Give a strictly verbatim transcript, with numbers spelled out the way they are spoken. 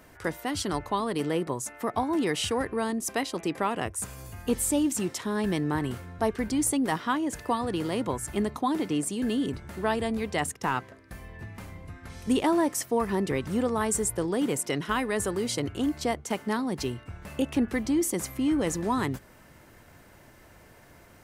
Professional quality labels for all your short-run specialty products. It saves you time and money by producing the highest quality labels in the quantities you need right on your desktop. The L X four hundred utilizes the latest in high-resolution inkjet technology. It can produce as few as one